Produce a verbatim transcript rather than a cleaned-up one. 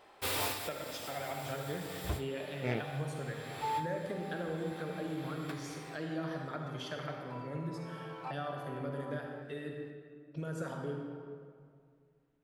تشتغل على مش عارف ايه، هي امم انباص فنيه. لكن انا وانت واي مهندس، اي واحد معدي في الشارع حتى لو مهندس هيعرف ان بدري ده اتمسح